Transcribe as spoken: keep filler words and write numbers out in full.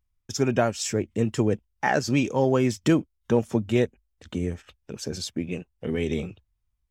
just going to dive straight into it as we always do. Don't forget to give Those Senses Speaking a rating